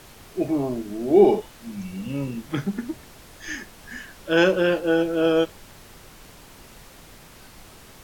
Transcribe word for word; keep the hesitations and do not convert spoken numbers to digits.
โอ้โหเออเออเออเออ